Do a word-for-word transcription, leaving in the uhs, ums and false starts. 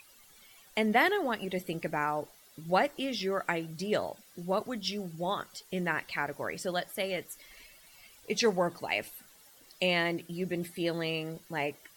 And then I want you to think about, what is your ideal? What would you want in that category? So let's say it's it's your work life, and you've been feeling like